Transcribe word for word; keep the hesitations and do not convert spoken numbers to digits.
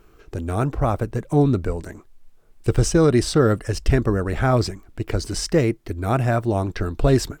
the nonprofit that owned the building. The facility served as temporary housing because the state did not have long-term placement.